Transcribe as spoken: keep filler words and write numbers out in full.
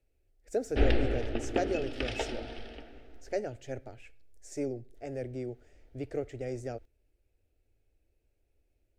Chcem sa ťa opýtať, skadiaľ je tvoja sila? Skadiaľ čerpáš silu, energiu, vykročiť a ísť ďalej?